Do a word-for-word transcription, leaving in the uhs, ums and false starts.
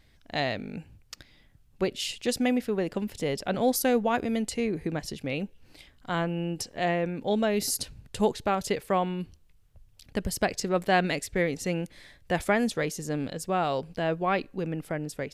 um, which just made me feel really comforted. And also white women too who messaged me and um, almost talked about it from the perspective of them experiencing their friends' racism as well, their white women friends' racism.